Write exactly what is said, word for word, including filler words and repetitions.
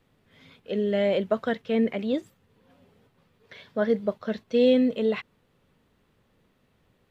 البقر كان أليز، واخد بقرتين اللي